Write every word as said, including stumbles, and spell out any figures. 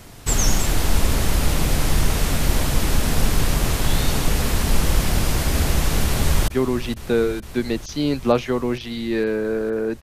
Biologie de, de médecine, de la géologie euh,